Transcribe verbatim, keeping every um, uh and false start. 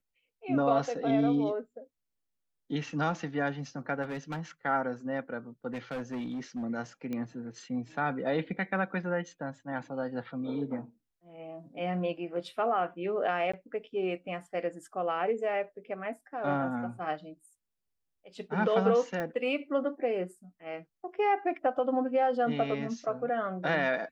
E volta Nossa, com a e aeromoça. esse, nossa, viagens estão cada vez mais caras, né, para poder fazer isso, mandar as crianças assim, sabe? Aí fica aquela coisa da distância, né? A saudade da família. É, é, amiga, e vou te falar, viu? A época que tem as férias escolares é a época que é mais cara as Ah, passagens. É tipo o ah, dobro falando ou sério, triplo do preço. É. Porque é a época que tá todo mundo viajando, tá todo mundo isso. procurando. É,